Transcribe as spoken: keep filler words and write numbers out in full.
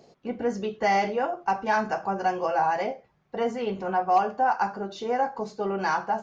Il presbiterio, a pianta quadrangolare, presenta una volta a crociera costolonata